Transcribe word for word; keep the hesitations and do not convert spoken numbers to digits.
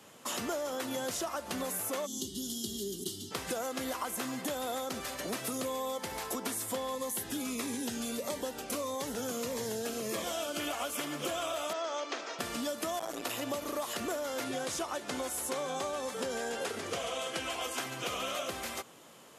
رحمن يا شعبنا الصادق، دام العزم دام وتراب قدس فلسطين الأبد طاهر. دام العزم دام يا دار حمى الرحمن يا شعبنا الصابر.